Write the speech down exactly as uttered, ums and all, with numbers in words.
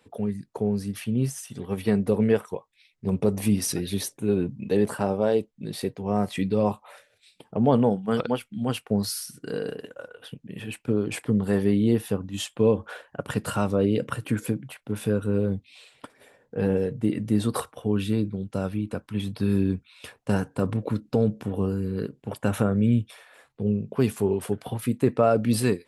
Quand ils, quand ils finissent, ils reviennent dormir, quoi. Ils n'ont pas de vie, c'est juste euh, d'aller travailler chez toi, tu dors. Ah, moi, non, moi, moi, je, moi, je pense, euh, je, je peux, je peux me réveiller, faire du sport, après travailler, après tu le fais, tu peux faire euh, euh, des, des autres projets dans ta vie, tu as plus de, t'as, t'as beaucoup de temps pour, euh, pour ta famille. Donc, oui, il faut, faut profiter, pas abuser.